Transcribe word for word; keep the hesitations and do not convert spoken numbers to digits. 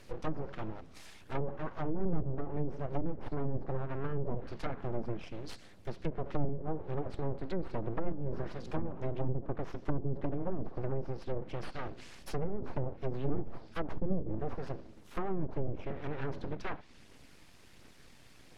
Thank you, Conor. Um, I, I know that that means that the next man is going to have a mandate to tackle these issues, because people clearly want the next man to do so. The bad news is it's gone up the agenda because the problem's getting worse for the reasons you've just said. So the answer is yes, absolutely. This is a priority issue and it has to be tackled.